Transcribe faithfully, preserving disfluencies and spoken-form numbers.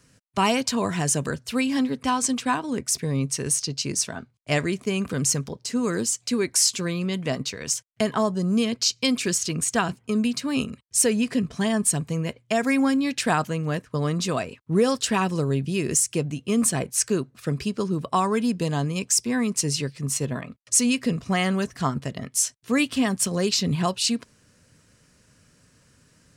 Viator has over three hundred thousand travel experiences to choose from. Everything from simple tours to extreme adventures and all the niche, interesting stuff in between. So you can plan something that everyone you're traveling with will enjoy. Real traveler reviews give the inside scoop from people who've already been on the experiences you're considering. So you can plan with confidence. Free cancellation helps you